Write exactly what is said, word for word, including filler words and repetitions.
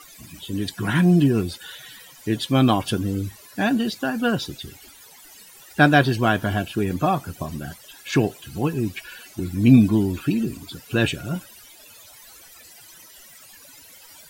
It's in its grandeurs, its monotony, and its diversity. And that is why perhaps we embark upon that short voyage with mingled feelings of pleasure